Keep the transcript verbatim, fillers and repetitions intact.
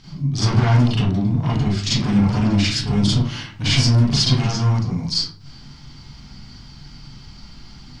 zabránit tomu, aby v případě napadení našich spojenců naše země prostě vyrazovala pomoc.